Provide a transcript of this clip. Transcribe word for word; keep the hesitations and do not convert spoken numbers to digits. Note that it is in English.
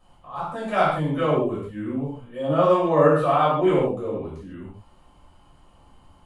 I think I can go with you. In other words, I will go with you.